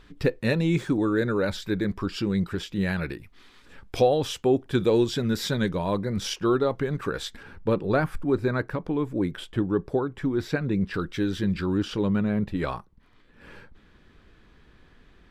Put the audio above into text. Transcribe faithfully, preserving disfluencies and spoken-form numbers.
to any who were interested in pursuing Christianity. Paul spoke to those in the synagogue and stirred up interest, but left within a couple of weeks to report to ascending churches in Jerusalem and Antioch.